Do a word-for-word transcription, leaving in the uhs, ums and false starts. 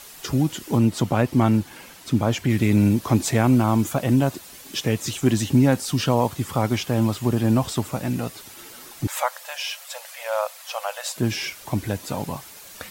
tut. Und sobald man zum Beispiel den Konzernnamen verändert, stellt sich, würde sich mir als Zuschauer auch die Frage stellen, was wurde denn noch so verändert? Und faktisch sind wir journalistisch komplett sauber.